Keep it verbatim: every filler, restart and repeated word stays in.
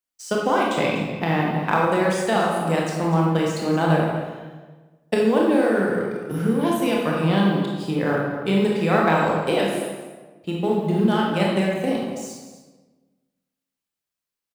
supply chain and how their stuff gets from one place to another. I wonder who has the upper hand here in the P R battle if people do not get their things.